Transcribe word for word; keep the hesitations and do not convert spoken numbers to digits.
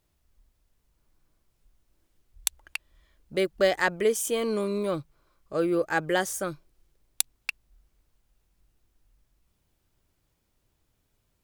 Bekpe ablesien nonyo oyo ablasan.